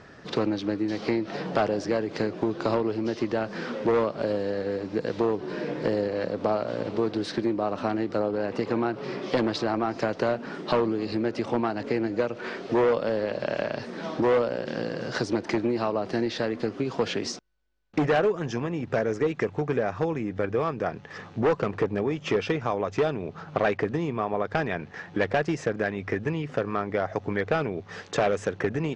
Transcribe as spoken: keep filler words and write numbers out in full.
دکتۆر نەجمەدینەکەین پارێزگاری کەرکووک کە هەوڵ و هیمەتیدا بۆ بۆ بۆ دروستکردنی باڵەخانەی بەڕێوەبەرایەتیەکەمان ئێمەش لە هەمان کاتە هەوڵ و هیمەتی خۆمانەکەین لەگەڕ بۆ بۆ خزمەتکردنی هاوڵاتیانی شاری کەرکووکی خۆشەویست. ئیدارە و ئەنجومەنی پارێزگای کەرکووک لە هەوڵی بەردەوامدان بۆ کەمکردنەوەی کێشەی هاوڵاتیان و ڕایکردنی مامەڵەکانیان لە کاتی سەردانیکردنی فەرمانگە حکوومەکان و چارەسەرکردنی